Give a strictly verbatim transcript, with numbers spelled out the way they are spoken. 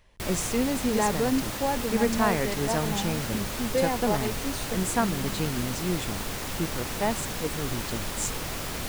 As soon as he dismounted, he retired to his own chamber, took the lamp, and summoned the genie as usual. He professed his allegiance.